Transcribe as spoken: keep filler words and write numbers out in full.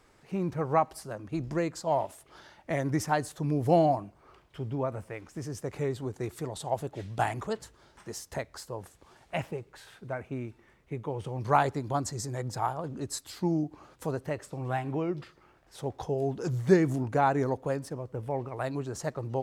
He interrupts them, he breaks off and decides to move on to do other things. This is the case with the philosophical banquet, this text of ethics that he, he goes on writing once he's in exile. It's true for the text on language, so-called De Vulgari Eloquentia, about the vulgar language, the second book